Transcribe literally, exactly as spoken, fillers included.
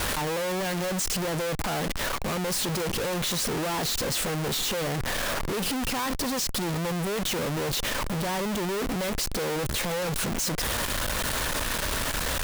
I lay our heads together apart, while Mister Dick anxiously watched us from his chair. We concocted a scheme in virtue of which we got him to root next day with triumphant success.